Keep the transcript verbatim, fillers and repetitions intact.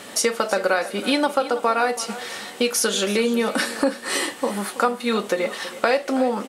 все фотографии и на фотоаппарате, и, к сожалению, в компьютере. Поэтому